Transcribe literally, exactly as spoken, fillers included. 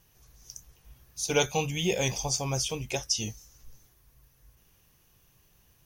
Cela conduit à une transformation du quartier.